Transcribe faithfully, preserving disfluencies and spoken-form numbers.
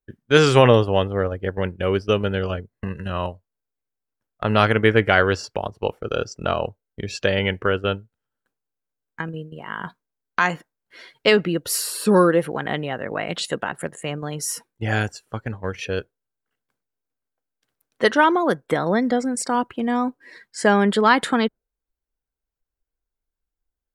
This is one of those ones where like everyone knows them and they're like, mm, no, I'm not gonna be the guy responsible for this. No, you're staying in prison. I mean, yeah, I. It would be absurd if it went any other way. I just feel bad for the families. Yeah, it's fucking horseshit. The drama with Dylan doesn't stop, you know. So in July twenty.